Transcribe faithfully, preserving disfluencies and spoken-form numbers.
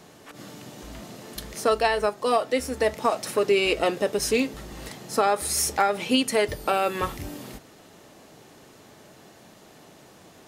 So guys, I've got, this is the pot for the um, pepper soup. So I've I've heated um